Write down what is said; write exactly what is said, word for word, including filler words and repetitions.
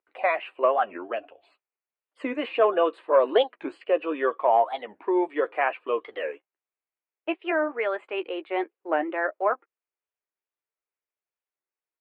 cash flow on your rentals. See the show notes for a link to schedule your call and improve your cash flow today. If you're a real estate agent, lender, or